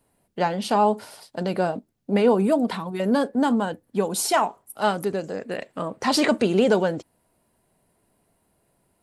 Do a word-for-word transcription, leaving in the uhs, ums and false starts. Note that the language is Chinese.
燃烧呃那个没有用糖原那那么有效。呃，对对对对，嗯，它是一个比例的问题。